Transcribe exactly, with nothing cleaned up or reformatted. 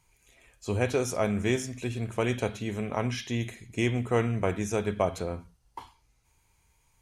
So hätte es einen wesentlichen qualitativen Anstieg geben können bei dieser Debatte.